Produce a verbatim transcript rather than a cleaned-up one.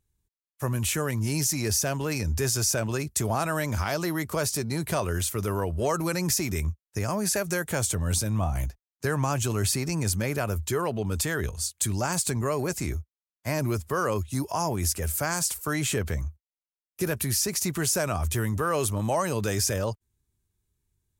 From ensuring easy assembly and disassembly to honoring highly requested new colors for their award-winning seating, they always have their customers in mind. Their modular seating is made out of durable materials to last and grow with you. And with Burrow, you always get fast, free shipping. Get up to sixty percent off during Burrow's Memorial Day sale